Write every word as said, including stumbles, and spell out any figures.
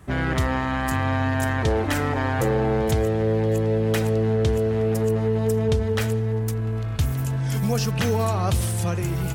Moi je bois affalé